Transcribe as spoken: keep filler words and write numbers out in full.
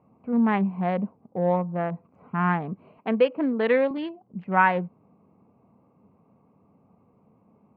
through my head all the time. And they can literally drive